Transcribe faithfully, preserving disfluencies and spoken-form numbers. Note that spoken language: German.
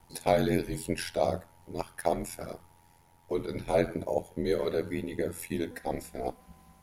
Die Teile riechen stark nach Kampfer und enthalten auch mehr oder weniger viel Kampfer.